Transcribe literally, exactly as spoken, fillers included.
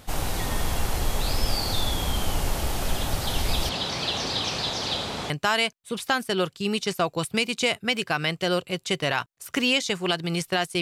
substanțelor chimice sau cosmetice, medicamentelor, et cetera, scrie șeful administrației